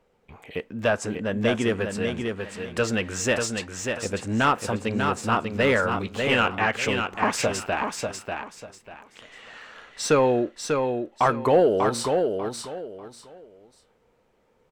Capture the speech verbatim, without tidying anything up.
It, that's a, the negative. It's a, negative. It's a, it doesn't exist. Doesn't exist. If it's not if something it's not that's something not there, that's not we there, cannot we actually cannot process that. Process that. Process that. So, so our goals, our goals, our goals